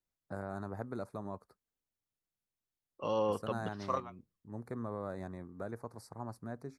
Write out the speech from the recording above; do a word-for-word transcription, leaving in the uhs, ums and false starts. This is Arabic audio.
آه، انا بحب الافلام اكتر. اه، بس طب انا بتتفرج يعني على ممكن ما بقى يعني بقالي فتره الصراحه ما سمعتش.